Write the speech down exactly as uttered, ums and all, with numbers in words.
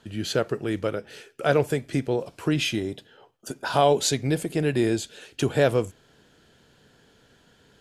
you separately, but I don't think people appreciate how significant it is to have a